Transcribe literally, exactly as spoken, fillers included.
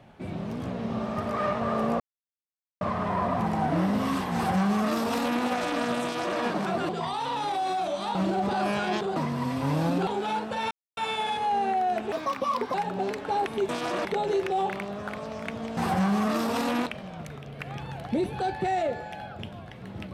Mister K